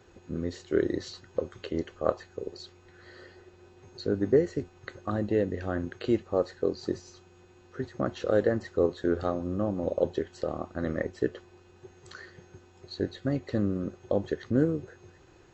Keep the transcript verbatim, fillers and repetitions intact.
mysteries of Keyt particles. So the basic idea behind Keyt particles is pretty much identical to how normal objects are animated. So to make an object move,